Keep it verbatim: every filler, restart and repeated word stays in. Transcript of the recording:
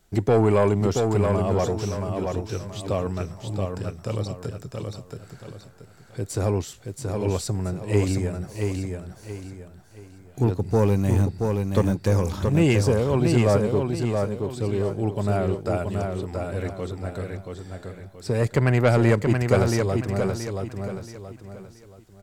Bowilla oli myös avaruus, Starman, Starman, tällaiset, että tällaiset, että tällaiset, että se halusi, että se halusi olla semmoinen alien, alien, alien. Ulkopuolinen ihan toden teholla. Niin, se oli sillä tavalla, se oli ulkonäöltään erikoisen näköinen. Se ehkä meni vähän liian pitkälle sillä tavalla.